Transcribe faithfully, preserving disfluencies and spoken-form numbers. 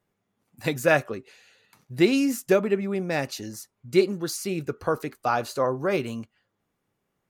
Exactly. These W W E matches didn't receive the perfect five-star rating